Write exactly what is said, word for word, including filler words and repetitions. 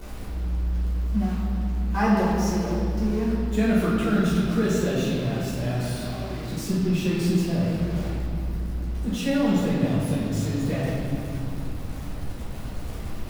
No, I don't see it. Do you? Jennifer turns to Chris as she asks that. He simply shakes his head. The challenge, they now think, is Daddy.